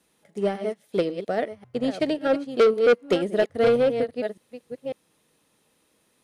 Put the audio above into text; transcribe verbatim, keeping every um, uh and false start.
दिया है फ्लेम पर। इनिशियली हम फ्लेम को तेज रख रहे हैं क्योंकि